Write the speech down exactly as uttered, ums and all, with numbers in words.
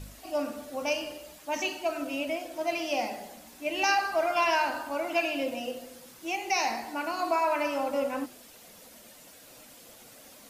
உடை, வசிக்கும் வீடு முதலிய எல்லா பொருளா பொருள்களிலுமே இந்த மனோபாவனையோடு நம்